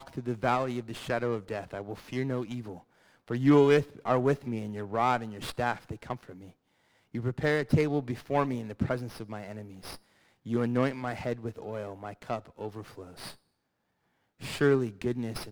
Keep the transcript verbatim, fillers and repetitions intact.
through the valley of the shadow of death, I will fear no evil. For you are with, are with me, and your rod and your staff, they comfort me. You prepare a table before me in the presence of my enemies. You anoint my head with oil. My cup overflows. Surely goodness and